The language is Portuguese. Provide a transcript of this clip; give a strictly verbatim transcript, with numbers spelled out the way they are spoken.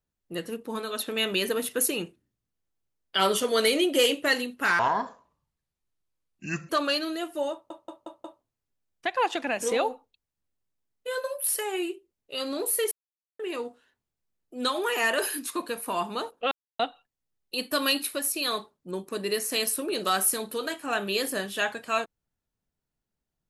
Ainda tava empurrando o negócio pra minha mesa, mas tipo assim, ela não chamou nem ninguém pra limpar. Ah, e Também não levou Será que ela achou que era seu? pro. Não sei. Eu não sei se é meu. Não era, de qualquer forma. Hã? E também, tipo assim, ela não poderia sair assumindo. Ela sentou naquela mesa já com aquela